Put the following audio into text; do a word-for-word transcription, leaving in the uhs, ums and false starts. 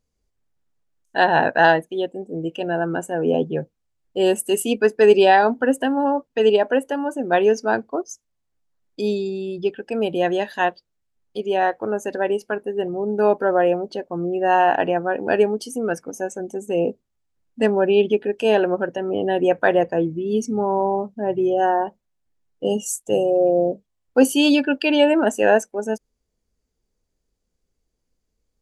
Ah, ah, es que ya te entendí que nada más sabía yo. Este, sí, pues pediría un préstamo, pediría préstamos en varios bancos y yo creo que me iría a viajar. Iría a conocer varias partes del mundo, probaría mucha comida, haría, va- haría muchísimas cosas antes de, de morir. Yo creo que a lo mejor también haría paracaidismo, haría, este, pues sí, yo creo que haría demasiadas cosas.